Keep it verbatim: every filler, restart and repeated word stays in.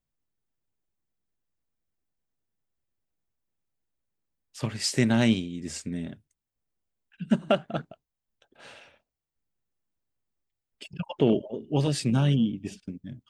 それしてないですね。聞いたこと、私ないですね。